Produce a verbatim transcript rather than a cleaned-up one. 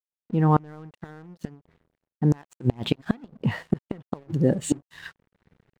you know, on their own terms, and and that's the magic honey in all of this.